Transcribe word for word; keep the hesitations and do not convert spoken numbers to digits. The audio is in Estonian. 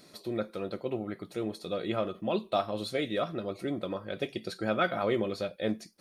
tunnetanud ja kodupublikult rõõmustada ihanud Malta asus veidi ahnemalt ründama ja tekitas ka ühe väga hea võimaluse, ent